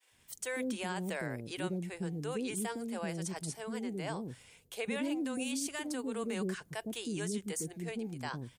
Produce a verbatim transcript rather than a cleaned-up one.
after the other 이런 표현도 일상 대화에서 자주 사용하는데요. 개별 행동이 시간적으로 매우 가깝게 이어질 때 쓰는 표현입니다.